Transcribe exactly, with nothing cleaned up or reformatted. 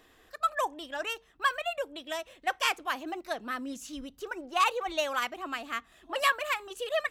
ก็ต้องดุกดิกแล้วดิมันไม่ได้ดุกดิกเลยแล้วแกจะปล่อยให้มันเกิดมามีชีวิตที่มันแย่ที่มันเลวร้ายไปทำไมคะมันยังไม่ทันมีชีวิตที่มัน